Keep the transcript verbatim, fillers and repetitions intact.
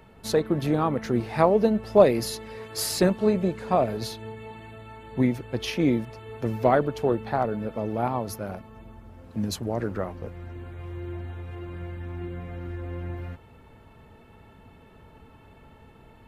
Sacred geometry held in place simply because we've achieved the vibratory pattern that allows that in this water droplet.